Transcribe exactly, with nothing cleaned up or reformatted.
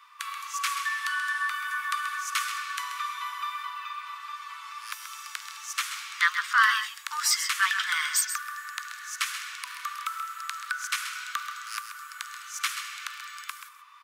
Number five, also by Claire's.